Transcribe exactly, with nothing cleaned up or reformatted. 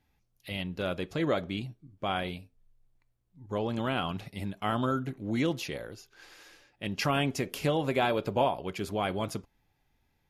And uh, they play rugby by rolling around in armored wheelchairs and trying to kill the guy with the ball, which is why once